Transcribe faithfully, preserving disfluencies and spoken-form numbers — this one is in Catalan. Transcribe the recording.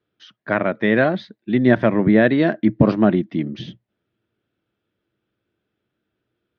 carreteres, línia ferroviària i ports marítims.